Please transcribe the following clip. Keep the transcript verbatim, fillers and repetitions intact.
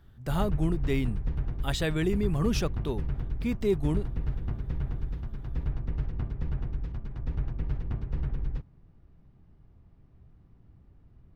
दहा गुण देईन अशा वेळी मी म्हणू शकतो की ते गुण